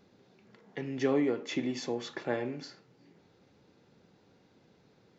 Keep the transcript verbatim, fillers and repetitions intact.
Enjoy your Chilli Sauce Clams